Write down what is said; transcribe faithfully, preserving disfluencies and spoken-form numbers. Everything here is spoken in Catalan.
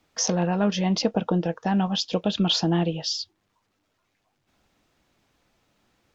Accelerar la urgència per contractar noves tropes mercenàries.